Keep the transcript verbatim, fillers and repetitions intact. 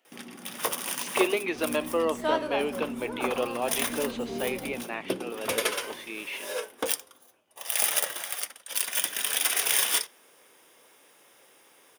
Skilling is a member of the American Meteorological Society and National Weather Association.